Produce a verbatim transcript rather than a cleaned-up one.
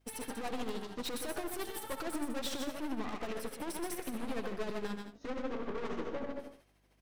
Стихотворение. Начался концерт с показом небольшого фильма о полете в космос Юрия Гагарина.